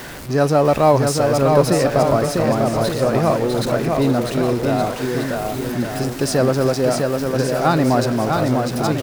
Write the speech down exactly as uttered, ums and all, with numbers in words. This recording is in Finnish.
Siellä saa olla rauhassa ja se on tosi epäpaikkaamainen, se on ihan uusi, kaikki pinnat kiiltää. Sitten siellä on sellaisia äänimaisemmalta.